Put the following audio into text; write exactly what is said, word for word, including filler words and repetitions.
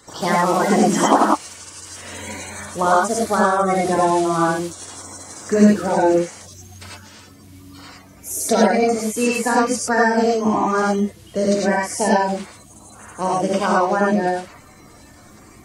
Camel and top. Lots of flowering going on. Good growth. Starting to see some sprouting on the direct side of the Cowabunga.